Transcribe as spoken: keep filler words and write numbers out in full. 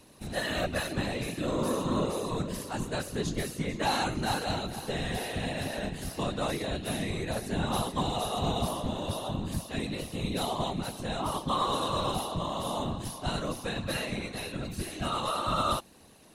نمیدون از دستش کسی در نرفته، خدای غیرت آقا، خیلی قیامت آقا، معروف بین لوتیا.